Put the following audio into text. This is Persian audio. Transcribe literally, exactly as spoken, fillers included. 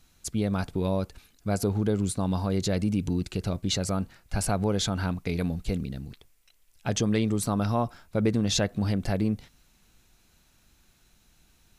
حزبی مطبوعات و ظهور روزنامه‌های جدیدی بود که تا پیش از آن تصورشان هم غیر ممکن می‌نمود. از جمله این روزنامه‌ها و بدون شک مهمترین